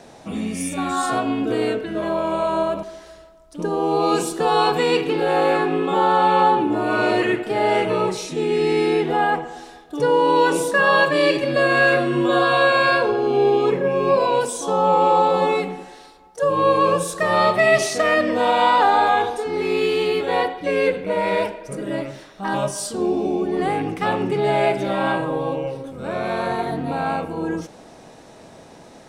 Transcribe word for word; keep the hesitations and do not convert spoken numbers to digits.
I sandeblad, då ska vi glömma mörker och kyla. Då ska vi glömma oro och sorg. Då ska vi känna att livet blir bättre, att solen kan glädja och värma vår